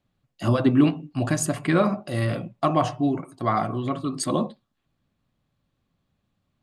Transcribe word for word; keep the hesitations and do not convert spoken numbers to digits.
هو دبلوم مكثف كده، آه، اربع شهور تبع وزاره الاتصالات.